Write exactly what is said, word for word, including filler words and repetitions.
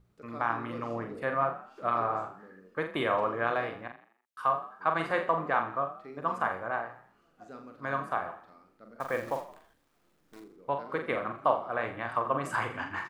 บางเมนูอย่างเช่นว่าเอ่อก๋วยเตี๋ยวหรืออะไรอย่างเงี้ยเขาถ้าไม่ใช่ต้มยำก็ไม่ต้องใส่ก็ได้ไม่ต้องใส่ถ้าเป็นพวกพวกก๋วยเตี๋ยวน้ำตกอะไรอย่างเงี้ยเขาก็ไม่ใส่กันนะ